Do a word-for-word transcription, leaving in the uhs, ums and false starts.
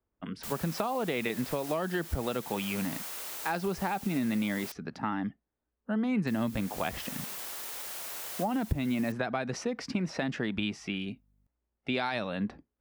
were consolidated into a larger political unit, as was happening in the Near East at the time, remains an open question. One opinion is that by the sixteenth century B C, the island,